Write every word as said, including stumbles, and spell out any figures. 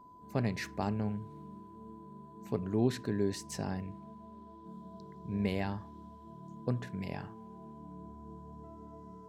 von Entspannung, von Losgelöstsein, mehr und mehr.